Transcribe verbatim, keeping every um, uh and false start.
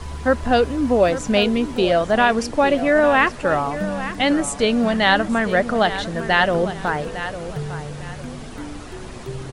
Her potent voice made me feel that I was quite a hero after all, and the sting went out of my recollection of that old fight.